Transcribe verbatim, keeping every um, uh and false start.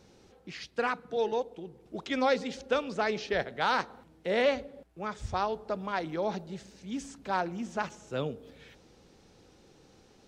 extrapolou tudo. O que nós estamos a enxergar é uma falta maior de fiscalização.